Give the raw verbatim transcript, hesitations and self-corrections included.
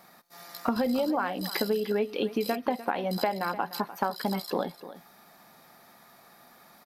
O hynny ymlaen, cyfeiriwyd ei diddordebau yn bennaf at atal cenhedlu.